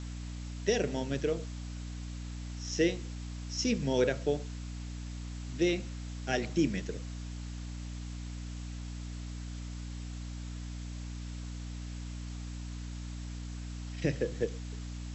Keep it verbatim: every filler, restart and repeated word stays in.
termómetro, C, sismógrafo, D, altímetro.